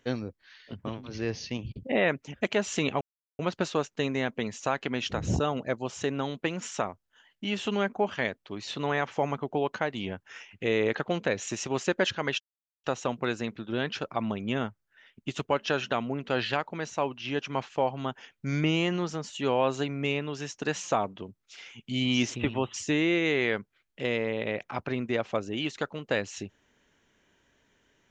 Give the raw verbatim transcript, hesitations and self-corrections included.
vamos dizer assim. É, é que assim, algumas pessoas tendem a pensar que a meditação é você não pensar. E isso não é correto, isso não é a forma que eu colocaria. É, o que acontece? Se você praticar meditação, por exemplo, durante a manhã, isso pode te ajudar muito a já começar o dia de uma forma menos ansiosa e menos estressado. E se Sim. você é, aprender a fazer isso, o que acontece?